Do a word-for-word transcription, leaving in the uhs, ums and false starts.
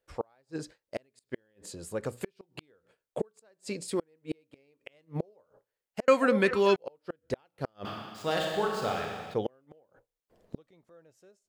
prizes, and experiences like official gear, courtside seats to an N B A game, and more. Head over to michelob ultra dot com slash courtside to learn more. Looking for an assist?